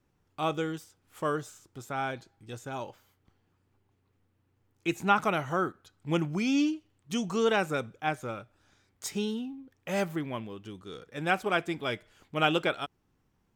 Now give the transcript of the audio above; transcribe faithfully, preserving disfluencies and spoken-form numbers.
others first besides yourself. It's not going to hurt. When we do good as a as a team, everyone will do good. And that's what I think, like, when I look at